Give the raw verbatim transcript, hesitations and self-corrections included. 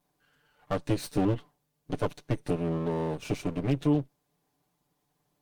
artistul, de fapt pictorul Șușu Dumitru,